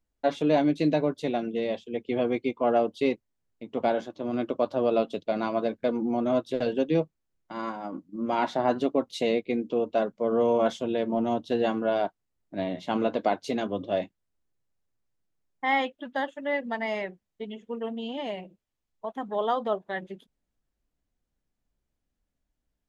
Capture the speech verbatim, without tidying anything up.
আসলে আমি চিন্তা করছিলাম যে আসলে কিভাবে কি করা উচিত। একটু কারোর সাথে মনে হয় একটু কথা বলা উচিত, কারণ আমাদেরকে মনে হচ্ছে যদিও আহ মা সাহায্য করছে, কিন্তু তারপরও আসলে মনে হচ্ছে যে আমরা মানে সামলাতে পারছি না বোধহয়। হ্যাঁ, একটু তো আসলে মানে জিনিসগুলো নিয়ে কথা বলাও দরকার যে